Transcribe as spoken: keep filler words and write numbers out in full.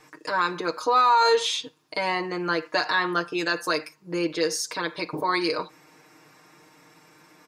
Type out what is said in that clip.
um, do a collage, and then like the I'm Lucky, that's like they just kind of pick for you.